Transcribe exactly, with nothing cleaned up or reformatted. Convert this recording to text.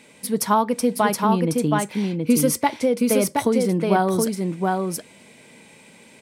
were targeted by, targeted communities, by communities who suspected who they suspected had poisoned, they wells, had poisoned wells